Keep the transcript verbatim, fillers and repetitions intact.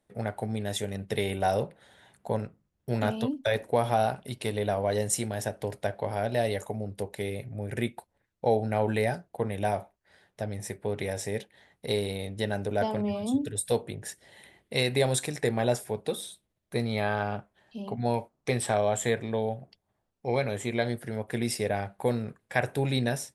una combinación entre helado con una Ok. torta de cuajada y que el helado vaya encima de esa torta de cuajada le daría como un toque muy rico. O una oblea con helado. También se podría hacer eh, llenándola con los También. otros toppings. Eh, digamos que el tema de las fotos tenía Ok. como pensado hacerlo, o bueno, decirle a mi primo que lo hiciera con cartulinas